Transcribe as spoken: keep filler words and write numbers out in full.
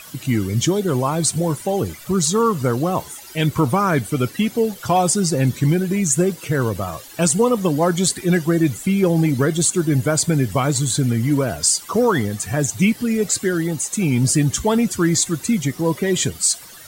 you enjoy their lives more fully, preserve their wealth, and provide for the people, causes, and communities they care about. As one of the largest integrated fee-only registered investment advisors in the U S, Corient has deeply experienced teams in twenty-three strategic locations.